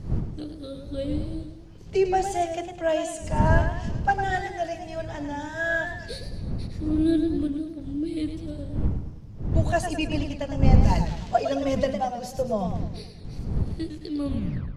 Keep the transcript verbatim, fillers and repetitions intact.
Di ba second prize ka? Panalo na rin yun, anak. Wala naman akong medal. Bukas ibibili kita ng medal. O ilang medal ba gusto mo? Ma'am.